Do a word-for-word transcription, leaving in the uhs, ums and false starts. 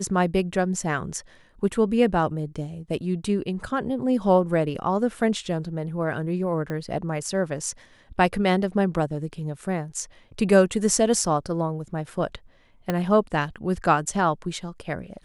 my big drum sounds, which will be about midday, that you do incontinently hold ready all the French gentlemen who are under your orders at my service, by command of my brother the King of France, to go to the said assault along with my foot, and I hope that, with God's help, we shall carry it.